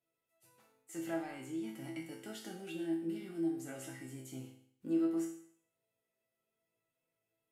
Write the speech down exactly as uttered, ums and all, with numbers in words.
Цифровая диета – это то, что нужно миллионам взрослых и детей. Не выпуск...